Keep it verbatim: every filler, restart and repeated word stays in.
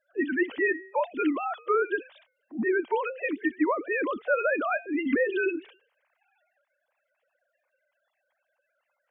He's a big kid, Boston Mark Burgess. He was born at ten fifty-one p m on Saturday night and he measures